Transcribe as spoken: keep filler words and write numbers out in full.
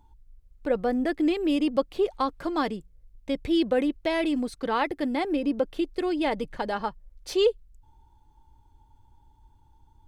प्रबंधक ने मेरी बक्खी अक्ख मारी ते फ्ही बड़ी भैड़ी मुसकराह्ट कन्नै मेरी बक्खी ध्रोइयै दिक्खा दा हा। छी!